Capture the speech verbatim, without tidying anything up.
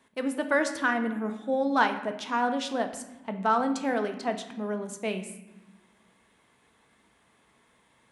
It was the first time in her whole life that childish lips had voluntarily touched Marilla's face.